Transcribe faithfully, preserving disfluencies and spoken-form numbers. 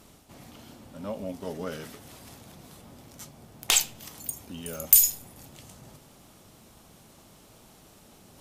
I know it won't go away, but the uh,